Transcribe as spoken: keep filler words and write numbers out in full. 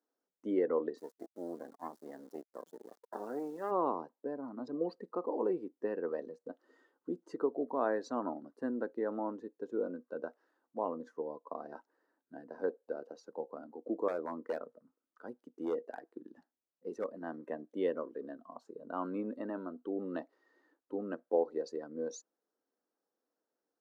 tiedollisesti uuden asian sitten sille, ai jaa, perhana se mustikka olikin terveellistä. Vitsikö kukaan ei sanonut. Sen takia mä oon sitten syönyt tätä valmisruokaa ja näitä höttöä tässä koko ajan, kun kukaan ei vaan kertonut. Kaikki tietää kyllä. Ei se ole enää mikään tiedollinen asia. Tämä on niin enemmän tunne, tunnepohjaisia myös